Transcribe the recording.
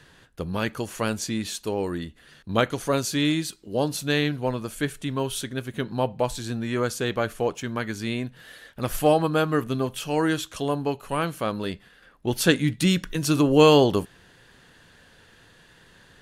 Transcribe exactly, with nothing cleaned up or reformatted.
The Michael Franzese story. Michael Franzese, once named one of the fifty most significant mob bosses in the U S A by Fortune magazine, and a former member of the notorious Colombo crime family, will take you deep into the world of